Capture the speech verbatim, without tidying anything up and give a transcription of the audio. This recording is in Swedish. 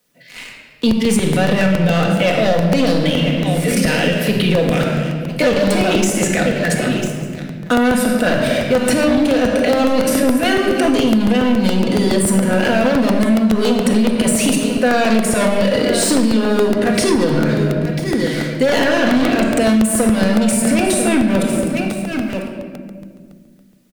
I princip varenda avdelning där fick ju jobba. Journalistiska nästan. Ja, jag fattar. Jag tänker att en förväntad invändning i ett sånt här ärende när man då inte lyckas hitta liksom, kilopartierna, det är att den som är misstänkt för brott